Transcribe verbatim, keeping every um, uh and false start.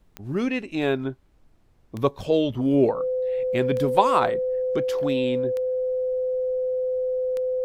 rooted in the Cold War and the divide between